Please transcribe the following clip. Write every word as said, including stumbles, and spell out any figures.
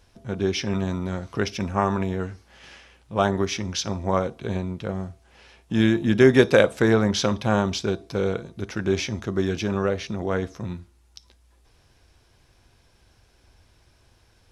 edition and uh, Christian Harmony are languishing somewhat, and uh, you you do get that feeling sometimes that uh, the tradition could be a generation away from